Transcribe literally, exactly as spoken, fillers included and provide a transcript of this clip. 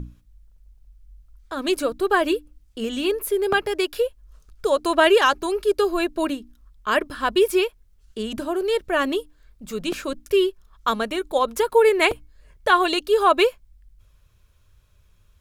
আমি যতবারই "এলিয়েন" সিনেমাটা দেখি ততবারই আতঙ্কিত হয়ে পড়ি আর ভাবি যে এই ধরনের প্রাণী যদি সত্যিই আমাদের কব্জা করে নেয় তাহলে কী হবে।